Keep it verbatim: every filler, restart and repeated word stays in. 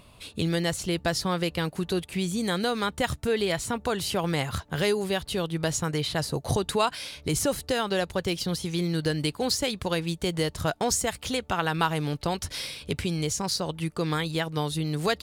Il menace les passants avec un couteau de cuisine, un homme interpellé à Saint-Paul-sur-Mer. Réouverture du bassin des chasses au Crotoy. Les sauveteurs de la protection civile nous donnent des conseils pour éviter d'être encerclés par la marée montante. Et puis une naissance hors du commun hier dans une voiture.